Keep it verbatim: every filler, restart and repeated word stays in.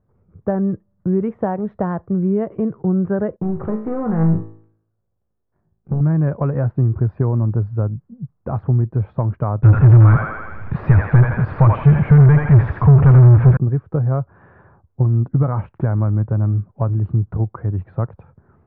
Dann würde ich sagen, starten wir in unsere Impressionen. Meine allererste Impression, und das ist das, womit der Song startet. Das ist einmal sehr fett, es fährt schön, schön weg, es kommt gleich mit einem fetten Riff daher und überrascht gleich mal mit einem ordentlichen Druck, hätte ich gesagt.